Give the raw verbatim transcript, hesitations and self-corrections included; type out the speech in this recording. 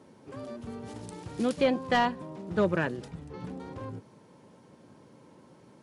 Nu tenta Dobral.